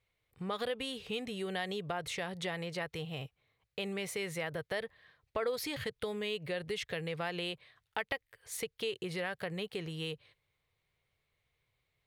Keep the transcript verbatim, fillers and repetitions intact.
مغربی ہند یونانی بادشاہ جانے جاتے ہیں، ان میں سے زیادہ تر پڑوسی خطوں میں گردش کرنے والے اٹک سکے اجرا کرنے کے لیے